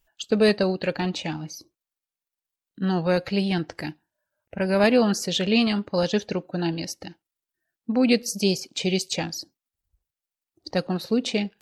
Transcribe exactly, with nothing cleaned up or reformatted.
чтобы это утро кончалось. Новая клиентка, проговорил он с сожалением, положив трубку на место. Будет здесь через час. В таком случае